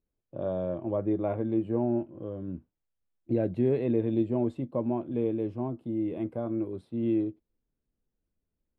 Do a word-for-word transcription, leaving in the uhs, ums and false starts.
euh, on va dire, la religion, euh, il y a Dieu et les religions aussi, comment les, les gens qui incarnent aussi